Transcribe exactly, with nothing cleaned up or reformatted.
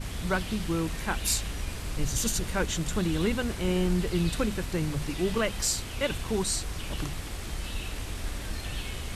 Rugby World Cups as assistant coach in twenty eleven and in twenty fifteen with the All Blacks. And of course,